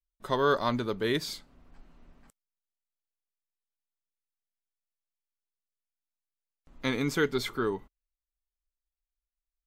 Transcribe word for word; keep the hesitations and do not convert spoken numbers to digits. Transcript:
cover onto the base. And insert the screw.